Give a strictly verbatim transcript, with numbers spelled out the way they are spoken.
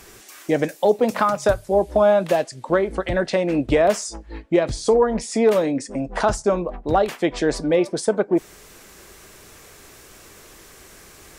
You have an open concept floor plan that's great for entertaining guests. You have soaring ceilings and custom light fixtures made specifically.